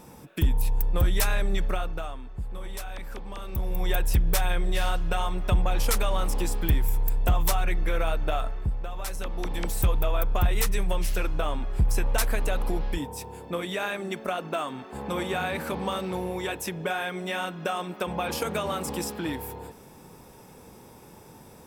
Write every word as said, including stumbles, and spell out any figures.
пить, но я им не продам. Но я их обману, я тебя им не отдам. Там большой голландский сплив, товары, города. Давай забудем все, давай поедем в Амстердам. Все так хотят купить, но я им не продам. Но я их обману, я тебя им не отдам. Там большой голландский сплив,